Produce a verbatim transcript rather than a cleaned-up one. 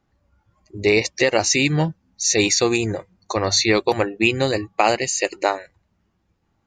De este racimo se hizo vino, conocido como el vino del padre Cerdán.